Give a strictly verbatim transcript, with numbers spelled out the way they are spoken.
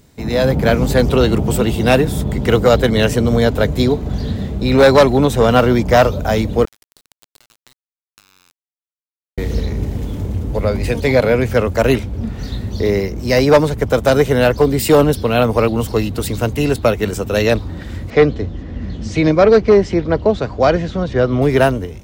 La idea de crear un centro de grupos originarios, que creo que va a terminar siendo muy atractivo, y luego algunos se van a reubicar ahí por, eh, por la Vicente Guerrero y Ferrocarril. Eh, y ahí vamos a que tratar de generar condiciones, poner a lo mejor algunos jueguitos infantiles para que les atraigan gente. Sin embargo, hay que decir una cosa, Juárez es una ciudad muy grande.